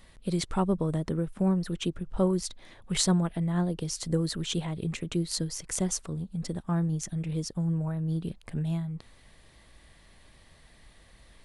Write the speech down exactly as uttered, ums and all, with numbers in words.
It is probable that the reforms which he proposed were somewhat analogous to those which he had introduced so successfully into the armies under his own more immediate command.